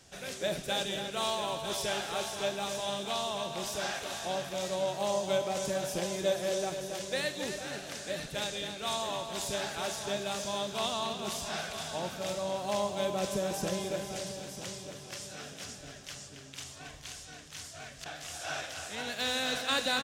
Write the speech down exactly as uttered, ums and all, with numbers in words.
بهترین راه حسین از دلم آقا حسین آخر و عاقبت سیر اله بگو بهترین راه حسین از دلم آقا حسین آخر و عاقبت سیر این از ادب